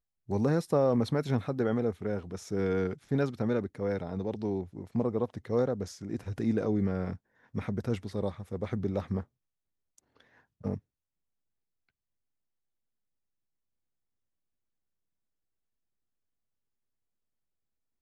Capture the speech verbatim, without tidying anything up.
والله يا اسطى ما سمعتش عن حد بيعملها فراخ، بس آه، في ناس بتعملها بالكوارع. انا برضو في مره جربت الكوارع بس لقيتها تقيله قوي، ما ما حبيتهاش بصراحه، فبحب اللحمه. اه.